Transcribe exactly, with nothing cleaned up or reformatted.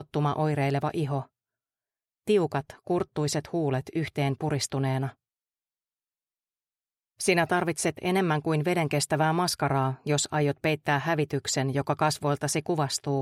uskottuma oireileva iho. Tiukat, kurttuiset huulet yhteen puristuneena. Sinä tarvitset enemmän kuin vedenkestävää maskaraa, jos aiot peittää hävityksen, joka kasvoiltasi kuvastuu,